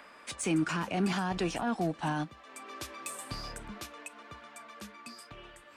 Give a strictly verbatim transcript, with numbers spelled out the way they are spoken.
zehn Kilometer pro Stunde durch Europa.